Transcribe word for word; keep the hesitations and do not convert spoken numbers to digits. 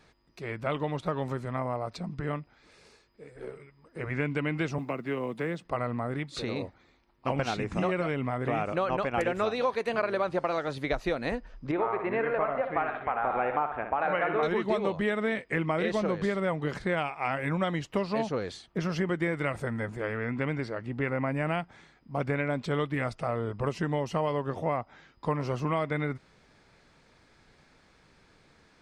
que tal como está confeccionada la Champions, eh, evidentemente es un partido test para el Madrid, pero... Sí. No penaliza. Si pierde el Madrid. Claro, no, no, no pero no digo que tenga relevancia para la clasificación, ¿eh? Digo ah, que tiene relevancia para, sí, para, para la imagen. Para el, el Madrid cuando pierde, el Madrid eso cuando es. pierde, aunque sea en un amistoso, eso, es. eso siempre tiene trascendencia. Y evidentemente, si aquí pierde mañana, va a tener Ancelotti hasta el próximo sábado que juega con Osasuna, va a tener